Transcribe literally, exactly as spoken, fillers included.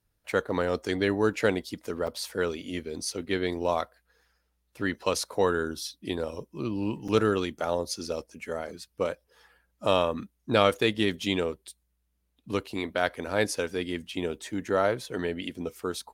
check on my own thing. They were trying to keep the reps fairly even, so giving Locke three plus quarters, you know, l- literally balances out the drives. But um, now, if they gave Geno, looking back in hindsight, if they gave Geno two drives or maybe even the first